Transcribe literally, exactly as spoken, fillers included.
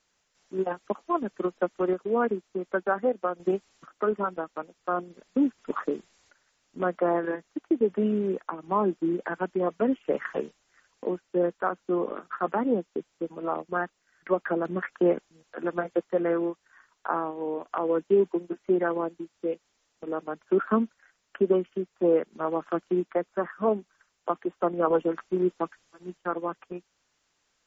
یا په خپله تر اوسه پورې غواړي چې په ظاهر باندې خپل ځان د افغانستان دوست وښیي، مګر چې د دوی اعمال دي هغه بیا بل شی ښیي. اوس تاسو خبر یاست چې ملا عمر دوه کاله مخکې له منځه تللی و او اوازې ګنګوسې روان دي چې ملا منصور هم کېدای شي چې وفات شي، که څه هم پاکستاني وژل شوي پاکستاني چارواکي